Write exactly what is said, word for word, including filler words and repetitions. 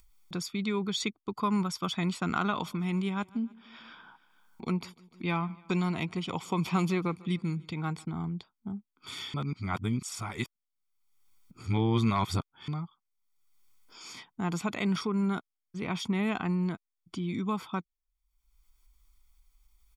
das Video geschickt bekommen, was wahrscheinlich dann alle auf dem Handy hatten. Und ja, bin dann eigentlich auch vorm Fernseher geblieben den ganzen Abend. Ja. Na, das hat einen schon sehr schnell an die Überfahrt